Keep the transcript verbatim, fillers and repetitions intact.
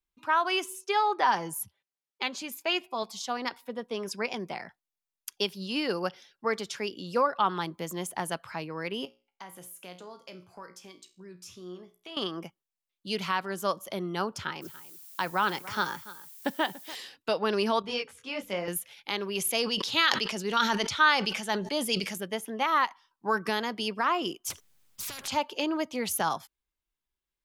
probably still does. And she's faithful to showing up for the things written there. If you were to treat your online business as a priority, as a scheduled, important, routine thing, you'd have results in no time. Ironic, huh? But when we hold the excuses and we say we can't because we don't have the time, because I'm busy, because of this and that, we're gonna be right. So check in with yourself.